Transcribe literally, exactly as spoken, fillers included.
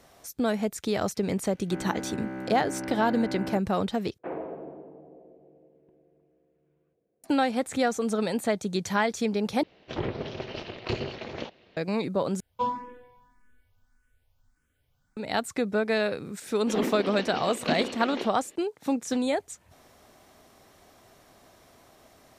Neuhetzky aus dem Inside Digital Team. Er ist gerade mit dem Camper unterwegs. Neuhetzky aus unserem Inside Digital Team, den kennt über uns im Erzgebirge für unsere Folge heute ausreicht. Hallo Thorsten, funktioniert's?